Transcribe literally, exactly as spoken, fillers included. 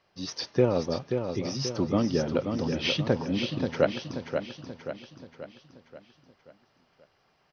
Theravada existe au Bengale dans les Chittagong Hill Tracts.